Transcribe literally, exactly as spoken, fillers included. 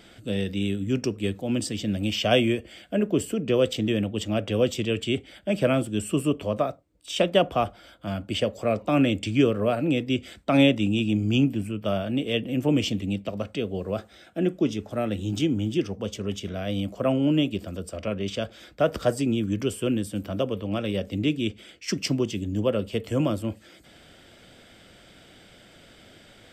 the YouTube ge comment section nang sha yu and ko su dewa chinde wen ko changa dewa chire chi an kharan su su su thoda shakya pha bisha khora tang ne digyo ro an nge di tang ye ding gi ming du zu da ni information ding ta da te go ro an ko ji khora la hinji minji ro ba chiro chi la yin khora ngune gi tanda zara re sha ta khaji gi video son ne sun tanda ba dong ala ya dinde gi shuk chumbo ji gi nubara ke thyo ma so